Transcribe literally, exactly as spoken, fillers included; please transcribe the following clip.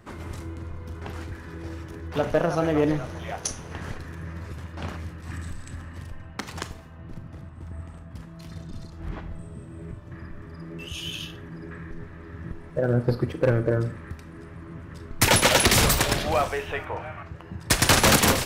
Las perras dónde vienen. Espérame, no te escucho, espérame, espérame. U A V seco.